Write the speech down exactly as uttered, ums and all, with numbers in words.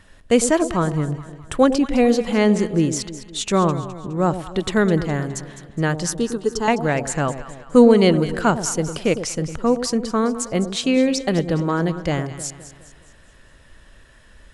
They set upon him twenty pairs of hands at least, strong, rough, determined hands, not to speak of the tagrag's help, who went in with cuffs and kicks and pokes and taunts and cheers and a demonic dance.